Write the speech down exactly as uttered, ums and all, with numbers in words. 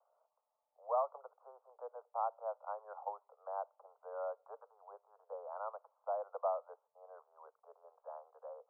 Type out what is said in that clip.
Welcome to the Chasing Fitness Podcast. I'm your host, Matt Convera. Good to be with you today, and I'm excited about this interview with Gideon Zhang today.